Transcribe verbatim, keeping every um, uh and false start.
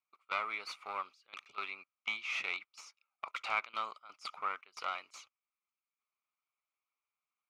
with various forms including D-shapes, octagonal and square designs.